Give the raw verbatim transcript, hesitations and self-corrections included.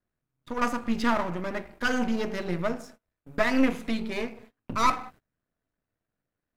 थोड़ा सा पीछे आ रहा हूं, जो मैंने कल दिए थे लेवल्स बैंक निफ्टी के, आप